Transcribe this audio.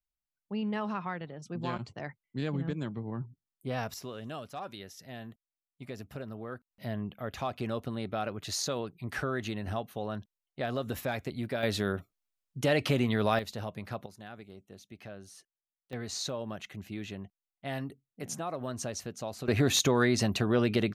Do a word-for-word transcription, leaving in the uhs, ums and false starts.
We know how hard it is. We yeah. walked there. Yeah, we've know? been there before. Yeah, absolutely. No, it's obvious. And you guys have put in the work and are talking openly about it, which is so encouraging and helpful. And yeah, I love the fact that you guys are dedicating your lives to helping couples navigate this, because there is so much confusion. And it's not a one size fits all. So to hear stories and to really get